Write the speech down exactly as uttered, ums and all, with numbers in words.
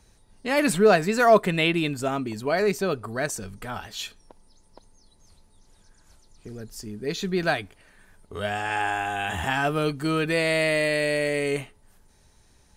Yeah, I just realized these are all Canadian zombies. Why are they so aggressive? Gosh. Okay, let's see. They should be like, have a good day.